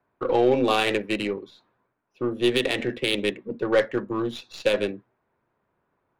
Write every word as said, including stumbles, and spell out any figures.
her own line of videos through Vivid Entertainment with director Bruce Seven.